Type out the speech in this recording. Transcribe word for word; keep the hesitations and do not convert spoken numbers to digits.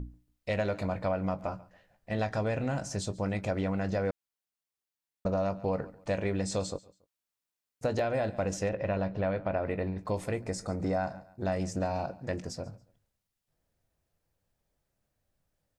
Era lo que marcaba el mapa. En la caverna se supone que había una llave guardada por terribles osos. Esta llave, al parecer, era la clave para abrir el cofre que escondía la isla del tesoro.